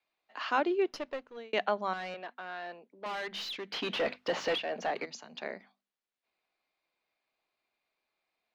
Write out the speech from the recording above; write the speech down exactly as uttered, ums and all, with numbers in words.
How do you typically align on large strategic decisions at your center?